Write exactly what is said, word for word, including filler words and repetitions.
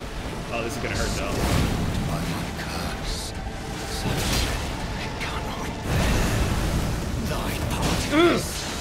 Oh, this is gonna hurt though. Thy part is